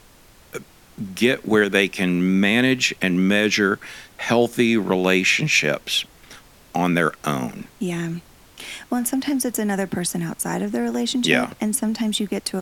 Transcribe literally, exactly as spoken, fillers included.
get where they can manage and measure healthy relationships on their own. Yeah. Well, and sometimes it's another person outside of the relationship, yeah. and sometimes you get to a